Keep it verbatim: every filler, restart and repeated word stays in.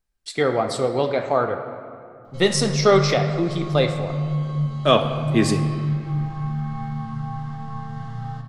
Obscure one, so it will get harder. Vincent Trocheck, who he play for? Oh, easy.